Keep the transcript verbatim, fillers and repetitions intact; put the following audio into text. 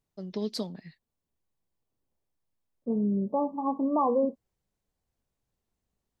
很多种哎、嗯，但是它是冒威